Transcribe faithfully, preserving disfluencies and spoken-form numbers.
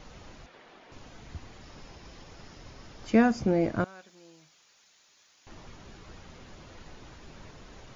Частные армии.